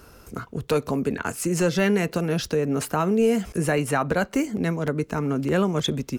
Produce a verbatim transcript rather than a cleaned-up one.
u toj kombinaciji. Za žene je to nešto jednostavnije za izabrati, ne mora biti tamno odijelo, može biti